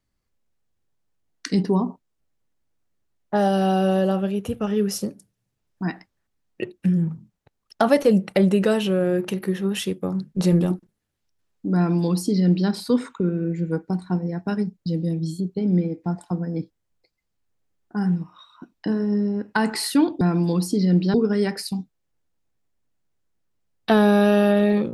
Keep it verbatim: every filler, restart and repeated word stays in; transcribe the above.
Et toi? Euh, la vérité, pareil aussi. Ouais. Mm. En fait, elle, elle dégage euh, quelque chose, je sais pas. J'aime bien. Bah, moi aussi, j'aime bien, sauf que je veux pas travailler à Paris. J'aime bien visiter, mais pas travailler. Alors, euh, action. Bah, moi aussi, j'aime bien. Ou réaction. Euh,